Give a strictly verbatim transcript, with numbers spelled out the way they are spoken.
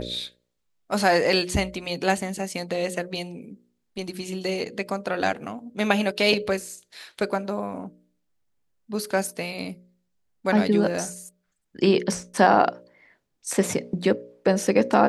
O sea, el sentimiento, la sensación debe ser bien, bien difícil de, de controlar, ¿no? Me imagino que ahí pues fue cuando buscaste, bueno, ayuda. ayuda. Y, o sea, se sien- yo pensé que estaba